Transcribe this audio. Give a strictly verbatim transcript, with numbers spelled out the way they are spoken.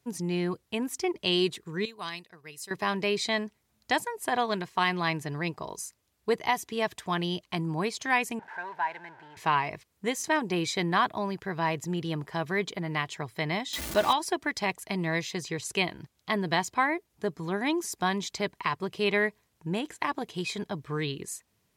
New Instant Age Rewind Eraser Foundation doesn't settle into fine lines and wrinkles. With S P F twenty and moisturizing Pro-Vitamin B five, this foundation not only provides medium coverage and a natural finish, but also protects and nourishes your skin. And the best part? The blurring sponge tip applicator makes application a breeze.